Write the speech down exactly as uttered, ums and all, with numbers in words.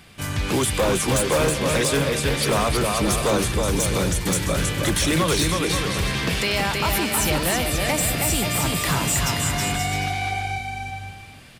Fußball, Fußball, Esse, Schlafe, Fußball, Fußball, Fußball. Gibt Schlimmeres. Der offizielle S C-Podcast.